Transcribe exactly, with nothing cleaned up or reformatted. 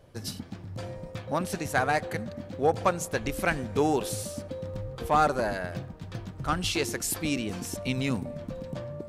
Once it is awakened, opens the different doors for the conscious experience in you.